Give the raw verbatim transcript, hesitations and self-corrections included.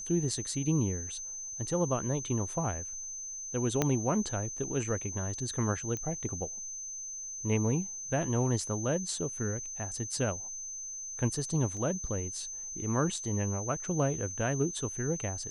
through the succeeding years, until about nineteen oh five, there was only one type that was recognized as commercially practicable, namely that known as the lead sulfuric acid cell, consisting of lead plates immersed in an electrolyte of dilute sulfuric acid.